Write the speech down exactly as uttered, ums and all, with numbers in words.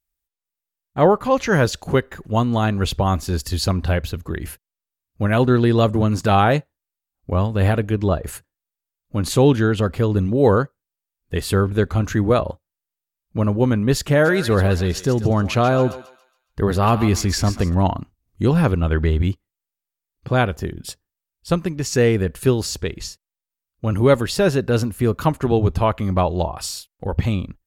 Our culture has quick, one-line responses to some types of grief. When elderly loved ones die, well, they had a good life. When soldiers are killed in war, they served their country well. When a woman miscarries or has a stillborn child, there was obviously something wrong. You'll have another baby. Platitudes. Something to say that fills space. When whoever says it doesn't feel comfortable with talking about loss or pain.